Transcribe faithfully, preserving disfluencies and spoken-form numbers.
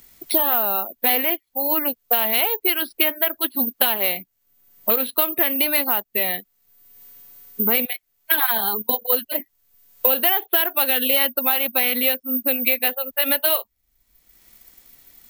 अच्छा, पहले फूल उगता है, फिर उसके अंदर कुछ उगता है और उसको हम ठंडी में खाते हैं। भाई मैं ना वो बोलते बोलते ना, सर पकड़ लिया है तुम्हारी पहेलियां सुन सुन के, कसम से मैं तो